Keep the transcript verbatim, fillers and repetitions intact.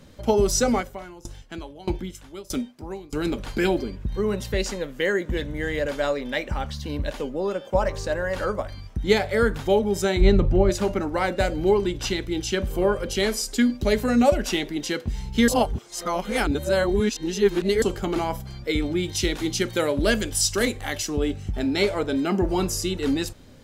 Polo semifinals, and the Long Beach Wilson Bruins are in the building. Bruins facing a very good Murrieta Valley Nighthawks team at the Willett Aquatic Center in Irvine. Yeah, Eric Vogelzang and the boys hoping to ride that Moore League championship for a chance to play for another championship. Here's also coming off a league championship, their eleventh straight actually, and they are the number one seed in this